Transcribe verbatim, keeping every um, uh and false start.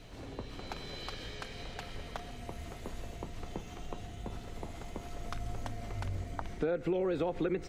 Third floor is off limits.